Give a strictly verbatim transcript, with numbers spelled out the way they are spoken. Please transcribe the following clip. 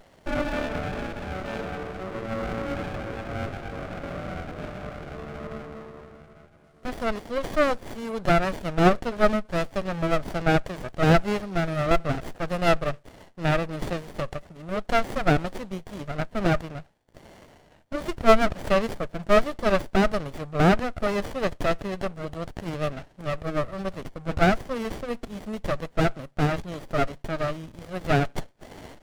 Francisco e o Nacional que manifesta no Orçanato Zaklavi, Manuela Blasco de Nebra. Narodnice Visoka minuta sa vama će biti Ivana Konadina. Muzikovna serijskog kompozitora spada među blaga koje još uvek čekaju da budu otkrivena. Njegovo umetničko bogatstvo još uvek izmiče adekvatne pažnje istoričara i izvođača.